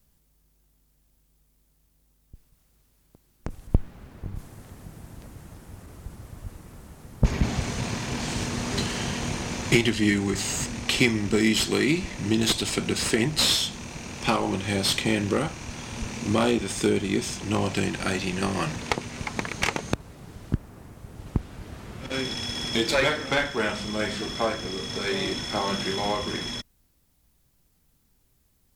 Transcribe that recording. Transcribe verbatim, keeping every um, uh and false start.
Interview with Kim Beazley, Minister for Defence, Parliament House, Canberra, May the thirtieth, nineteen eighty-nine. It's back, background for me for a paper at the Parliamentary Library.